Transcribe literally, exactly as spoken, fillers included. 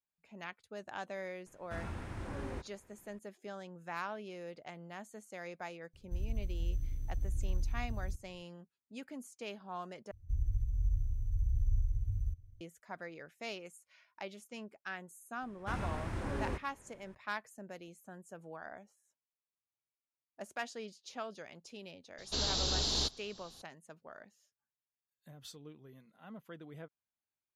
connect with others, or just the sense of feeling valued and necessary by your community. At the same time, we're saying you can stay home. It doesn't cover your face. I just think on some level that has to impact somebody's sense of worth, especially children, teenagers who have a less stable sense of worth. Absolutely. And I'm afraid that we have